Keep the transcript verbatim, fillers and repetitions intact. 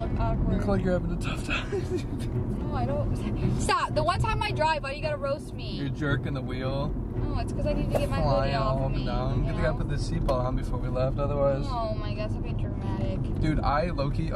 Awkward. You look like you're having a tough time. No, I don't. Stop. The one time I drive, why you gotta roast me? You're jerking the wheel. No, it's because I need to get my hoodie off of me. Down. Good thing I put the seatbelt on before we left, otherwise. Oh my God, that's a bit dramatic. Dude, I low-key